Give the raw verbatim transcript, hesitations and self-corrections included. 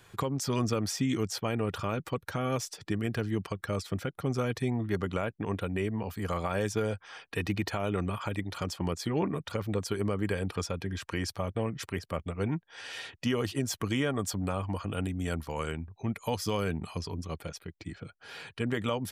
Willkommen zu unserem C O zwei Neutral Podcast, dem Interview-Podcast von Fett Consulting. Wir begleiten Unternehmen auf ihrer Reise der digitalen und nachhaltigen Transformation und treffen dazu immer wieder interessante Gesprächspartner und Gesprächspartnerinnen, die euch inspirieren und zum Nachmachen animieren wollen und auch sollen aus unserer Perspektive. Denn wir glauben